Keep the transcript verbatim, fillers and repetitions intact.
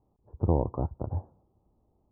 strålkastare.